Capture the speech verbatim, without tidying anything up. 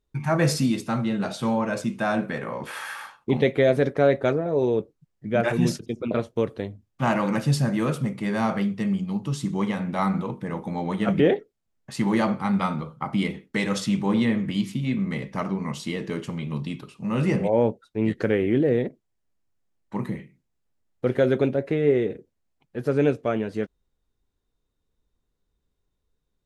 ¿Sabes? Sí, están bien las horas y tal, pero uf, ¿Y como- te queda cerca de casa o gastas mucho gracias, tiempo en transporte? claro, gracias a Dios me queda veinte minutos y voy andando, pero como voy ¿A en bici, pie? si voy a- andando a pie, pero si voy en bici me tardo unos siete ocho minutitos, unos diez minutos. Oh, increíble, ¿eh? ¿Por qué? Porque haz de cuenta que estás en España, ¿cierto?